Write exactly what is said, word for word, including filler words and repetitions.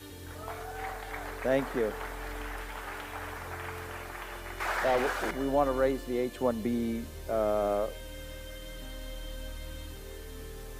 Thank you. Uh, we want to raise the H one B uh,